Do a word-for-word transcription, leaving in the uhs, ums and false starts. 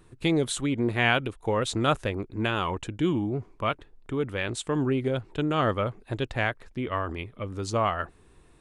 The King of Sweden had, of course, nothing now to do but to advance from Riga to Narva and attack the army of the Tsar.